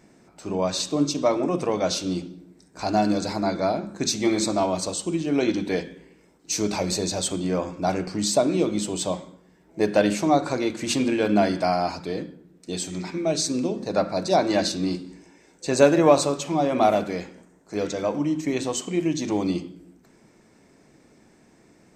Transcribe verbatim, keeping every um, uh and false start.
두로와 시돈 지방으로 들어가시니 가나안 여자 하나가 그 지경에서 나와서 소리질러 이르되 주 다윗의 자손이여 나를 불쌍히 여기소서 내 딸이 흉악하게 귀신 들렸나이다 하되 예수는 한 말씀도 대답하지 아니하시니 제자들이 와서 청하여 말하되 그 여자가 우리 뒤에서 소리를 지르오니